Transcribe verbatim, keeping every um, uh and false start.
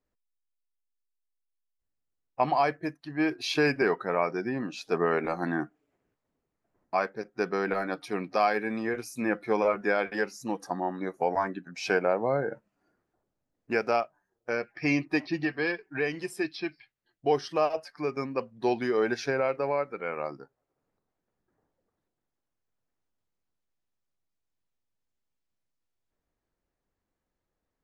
Ama iPad gibi şey de yok herhalde, değil mi, işte böyle hani iPad'de böyle hani atıyorum dairenin yarısını yapıyorlar, diğer yarısını o tamamlıyor falan gibi bir şeyler var ya. Ya da e, Paint'teki gibi rengi seçip boşluğa tıkladığında doluyor, öyle şeyler de vardır herhalde.